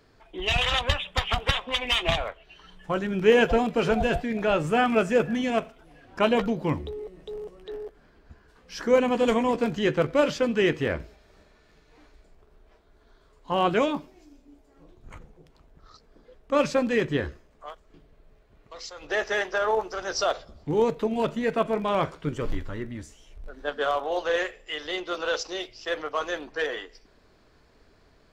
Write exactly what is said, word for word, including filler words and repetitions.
Ja agradeço, përshëndes një minë herë. Faleminderit, unë përshëndes ty nga zemra, zjetë mirat, kale bukur. Shkojnë me telefonatën tjetër, përshëndetje. Alo? Përshëndetje. Përshëndetje, nderuar Drenicak. O, të mo tjeta për mara këtu në gjatë tjeta, jemi usi. Në Bihavulli, i lindu në Resnik, kemi banim në Pej.